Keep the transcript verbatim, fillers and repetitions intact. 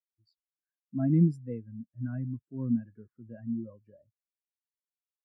My name is Devan, and I am a forum editor for the N U L J.